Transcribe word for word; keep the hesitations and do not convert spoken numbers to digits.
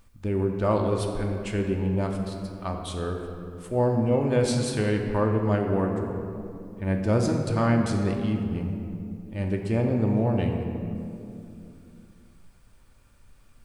They were doubtless penetrating enough to observe, formed no necessary part of my wardrobe, and a dozen times in the evening, and again in the morning,